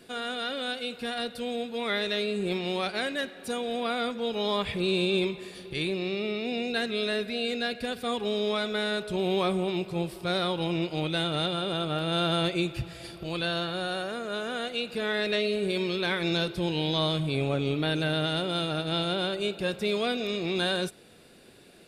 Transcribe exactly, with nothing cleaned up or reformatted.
أولئك أتوب عليهم وأنا التواب الرحيم إن الذين كفروا وماتوا وهم كفار أولئك أولئك عليهم لعنة الله والملائكة والناس